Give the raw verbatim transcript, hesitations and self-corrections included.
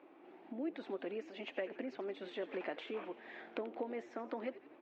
Muitos motoristas, a gente pega principalmente os de aplicativo, estão começando, estão